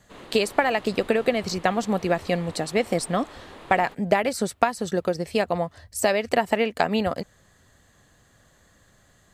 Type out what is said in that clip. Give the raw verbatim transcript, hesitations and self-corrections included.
que es para la que yo creo que necesitamos motivación muchas veces, ¿no? Para dar esos pasos, lo que os decía, como saber trazar el camino.